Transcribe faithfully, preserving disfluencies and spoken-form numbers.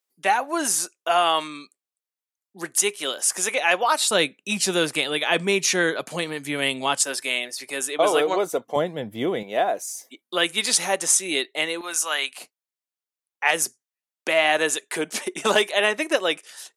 that was um, ridiculous. Because I watched like each of those games. Like I made sure appointment viewing watch those games because it was oh, like it one, was appointment viewing. Yes, like you just had to see it, and it was like as bad as it could be. Like, and I think that like